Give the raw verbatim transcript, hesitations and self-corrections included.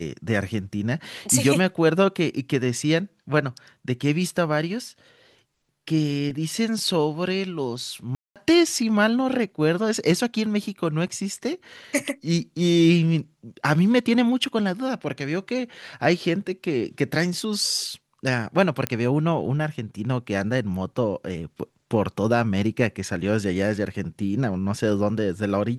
eh, de Argentina. Y yo me Sí, acuerdo que, que decían, bueno, de que he visto a varios que dicen sobre los mates, si mal no recuerdo, es- eso aquí en México no existe. Y, y a mí me tiene mucho con la duda, porque veo que hay gente que, que traen sus... ah, bueno, porque veo uno, un argentino que anda en moto eh, po- por toda América, que salió desde allá, desde Argentina, o no sé de dónde, desde la orilla.